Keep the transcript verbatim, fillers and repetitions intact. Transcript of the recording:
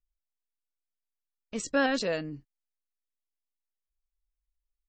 aspersion,